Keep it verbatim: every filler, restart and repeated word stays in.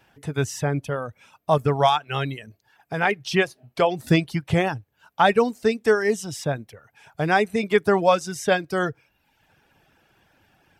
to the center of the rotten onion. And I just don't think you can. I don't think there is a center. And I think if there was a center,